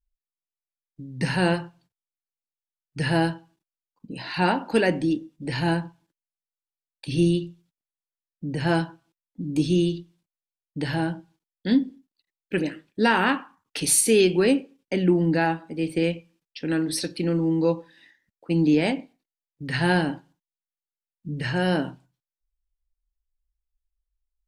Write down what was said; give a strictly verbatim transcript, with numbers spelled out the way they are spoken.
ध ध ह con la D, ध धी ध dhi dh. Mm? Proviamo. La A che segue è lunga, vedete? C'è un strattino lungo, quindi è dh, dh.